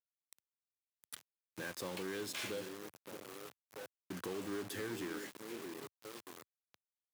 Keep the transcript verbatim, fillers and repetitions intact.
That's all there is to the, the gold-ribbed terrier.